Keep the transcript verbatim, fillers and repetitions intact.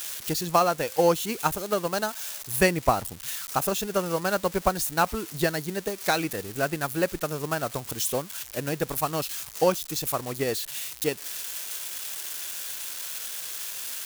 και εσείς βάλατε όχι, αυτά τα δεδομένα δεν υπάρχουν. Καθώς είναι τα δεδομένα τα οποία πάνε στην Apple για να γίνετε καλύτεροι. Δηλαδή να βλέπει τα δεδομένα των χρηστών, εννοείται προφανώς όχι τις εφαρμογές και